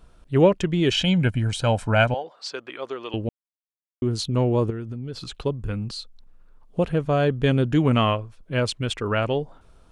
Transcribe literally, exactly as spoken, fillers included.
"You ought to be ashamed of yourself, Rattle," said the other little woman, who is no other than Missus Clubpins. "What have I been a-doing of?" asked Mister Rattle.